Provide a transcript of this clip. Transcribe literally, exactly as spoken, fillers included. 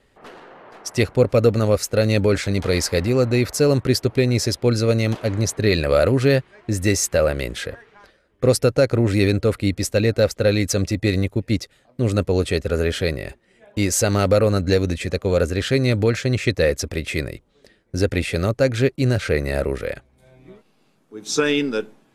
С тех пор подобного в стране больше не происходило, да и в целом преступлений с использованием огнестрельного оружия здесь стало меньше. Просто так ружья, винтовки и пистолеты австралийцам теперь не купить, нужно получать разрешение. И самооборона для выдачи такого разрешения больше не считается причиной. Запрещено также и ношение оружия.